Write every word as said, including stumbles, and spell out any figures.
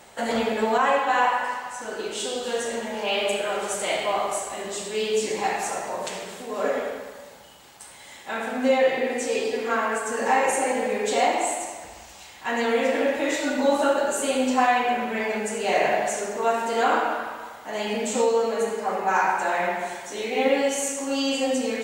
And then you're going to lie back so that your shoulders and your head are on the step box, and just raise your hips up off the floor. And from there you're going to take your hands to the outside of your chest, and then we're just going to push them both up at the same time and bring them together. So lifting up, and then control them as they come back down. So you're going to really squeeze into your